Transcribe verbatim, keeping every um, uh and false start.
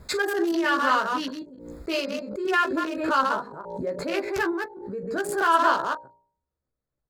विश्वसनीयाः हि ते वित्तीयाभिलेखाः यथेष्टं विध्वस्ताः